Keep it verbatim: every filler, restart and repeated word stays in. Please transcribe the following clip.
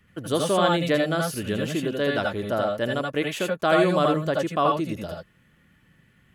जसो आनी जेन्ना सृजनशीलताय दाखयता तेन्ना प्रेक्षक ताळयो मारून ताची पावती दितात.